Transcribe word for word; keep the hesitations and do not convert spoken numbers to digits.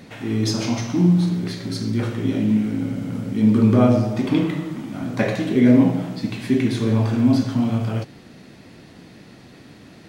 Et ça change tout, parce que ça veut dire qu'il y a une, il y a une bonne base technique, tactique également, ce qui fait que sur les entraînements, c'est très intéressant.